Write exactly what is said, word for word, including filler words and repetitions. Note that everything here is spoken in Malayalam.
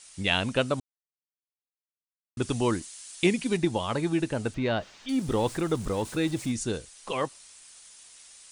ഞാൻ കണ്ട എടുത്തുമ്പോൾ എനിക്ക് വേണ്ടി വാടക വീട് കണ്ടെത്തിയ ഈ ബ്രോക്കറുടെ ബ്രോക്കറേജ് ഫീസ് കുഴപ്പ